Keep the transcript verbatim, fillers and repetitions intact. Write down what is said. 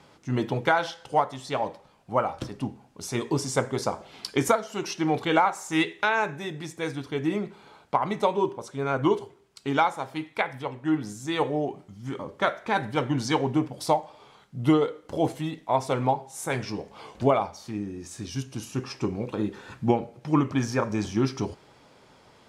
Tu mets ton cache, trois, tu sirotes. Voilà, c'est tout. C'est aussi simple que ça. Et ça, ce que je t'ai montré là, c'est un des business de trading parmi tant d'autres, parce qu'il y en a d'autres. Et là, ça fait quatre virgule zéro deux pour cent de profit en seulement cinq jours. Voilà, c'est juste ce que je te montre. Et bon, pour le plaisir des yeux, je te